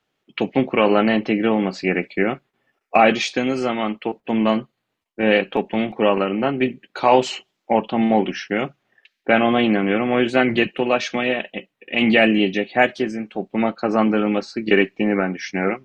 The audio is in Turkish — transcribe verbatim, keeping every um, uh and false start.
toplum kurallarına entegre olması gerekiyor. Ayrıştığınız zaman toplumdan ve toplumun kurallarından bir kaos ortamı oluşuyor. Ben ona inanıyorum. O yüzden gettolaşmayı engelleyecek, herkesin topluma kazandırılması gerektiğini ben düşünüyorum.